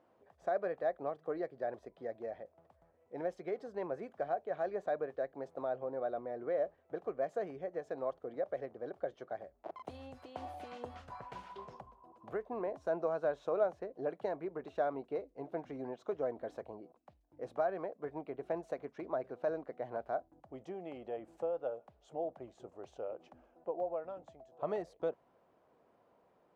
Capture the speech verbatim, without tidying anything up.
Cyber attack north Korea की जानिब से किया गया है। इन्वेस्टिगेटर्स ने मजीद कहा कि हालिया साइबर अटैक में इस्तेमाल होने वाला मेलवेयर बिल्कुल वैसा ही है जैसे नॉर्थ कोरिया पहले डेवलप कर चुका है। ब्रिटेन में सन दो हज़ार सोलह से लड़कियां भी ब्रिटिश आर्मी के इन्फेंट्री यूनिट्स को ज्वाइन कर सकेंगी। इस बारे में ब्रिटेन के डिफेंस सेक्रेटरी माइकल फेलन का कहना था, We do need a further small piece of research, but what we're announcing today... हमें इस पर